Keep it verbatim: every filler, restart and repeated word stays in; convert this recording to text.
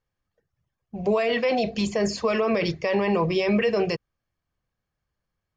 Vuelven y pisan suelo americano en noviembre, donde